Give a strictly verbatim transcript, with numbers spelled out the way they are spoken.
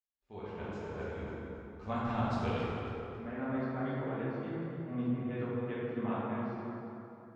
Boa, Schmerzen creativa. Como é que está a sua dica? Mein Name ist Dani Kowalewski und ich bin Head of Capital Markets.